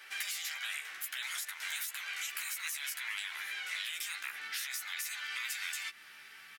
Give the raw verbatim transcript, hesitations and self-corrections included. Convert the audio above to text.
Тысяча рублей в Приморском, Невском и Красносельском районах. Легенда шесть ноль семь один один.